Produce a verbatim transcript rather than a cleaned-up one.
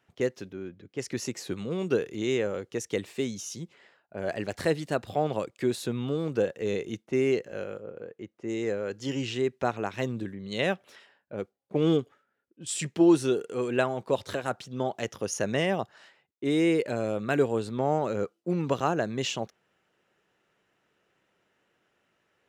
Quête de de qu'est-ce que c'est que ce monde et heu, qu'est-ce qu'elle fait ici? Heu, elle va très vite apprendre que ce monde é était, heu, était, heu, dirigé par la Reine de Lumière, heu, qu'on suppose, heu, là encore très rapidement être sa mère et heu, malheureusement, heu, Umbra, la méchante